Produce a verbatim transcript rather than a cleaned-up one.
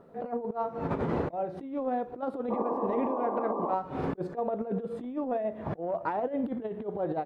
होगा और सी यू है प्लस होने की वजह से नेगेटिव इलेक्ट्रॉन होगा। तो इसका मतलब जो सी यू है वो आयरन की प्लेट के ऊपर जा